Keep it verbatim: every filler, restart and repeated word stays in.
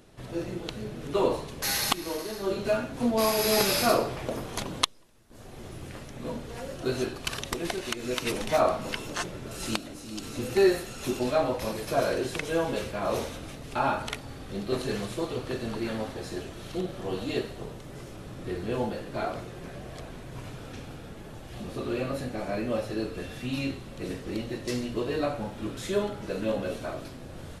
Dos, si lo ordeno ahorita, ¿cómo vamos a ver el mercado? ¿No? Entonces, por eso es que yo les preguntaba, ¿no? Si, si, si ustedes, supongamos, contestara, es un nuevo mercado, ah, entonces nosotros, ¿qué tendríamos que hacer? Un proyecto del nuevo mercado. Nosotros ya nos encargaremos de hacer el perfil, el expediente técnico de la construcción del nuevo mercado.